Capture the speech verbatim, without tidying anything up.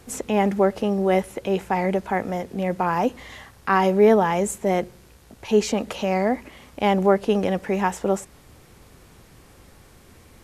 And working with a fire department nearby, I realized that patient care and working in a pre-hospital